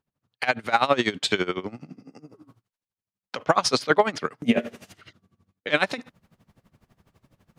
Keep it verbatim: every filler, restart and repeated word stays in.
add value to the process they're going through. Yeah. And I think